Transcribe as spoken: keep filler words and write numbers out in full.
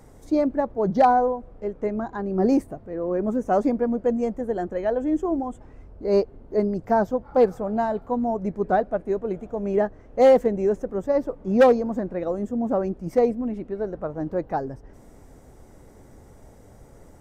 siempre apoyado el tema animalista, pero hemos estado siempre muy pendientes de la entrega de los insumos. Eh, en mi caso personal, como diputada del partido político Mira, he defendido este proceso y hoy hemos entregado insumos a veintiséis municipios del departamento de Caldas.